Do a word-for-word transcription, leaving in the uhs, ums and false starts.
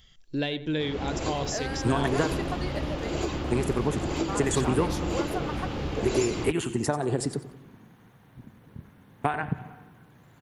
Lay blue at R six. No, ayudar. En este propósito, se les olvidó de que ellos utilizaban al ejército para